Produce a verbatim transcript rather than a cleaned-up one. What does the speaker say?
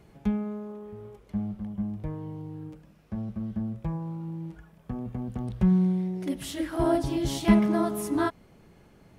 Ty przychodzisz jak noc ma